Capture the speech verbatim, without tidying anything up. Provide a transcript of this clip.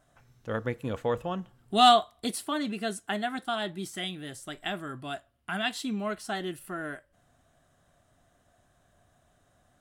They're making a fourth one? Well, it's funny because I never thought I'd be saying this, like, ever, but I'm actually more excited for